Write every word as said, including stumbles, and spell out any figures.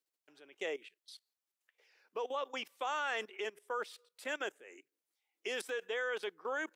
and occasions. But what we find in First Timothy is that there is a group